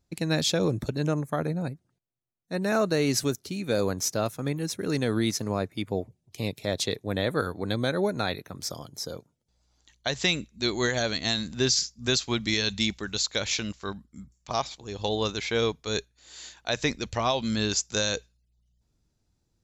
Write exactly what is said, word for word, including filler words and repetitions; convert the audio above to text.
taking that show and putting it on a Friday night. And nowadays with TiVo and stuff, I mean, there's really no reason why people can't catch it whenever, no matter what night it comes on. So I think that we're having, and this this would be a deeper discussion for possibly a whole other show, but I think the problem is that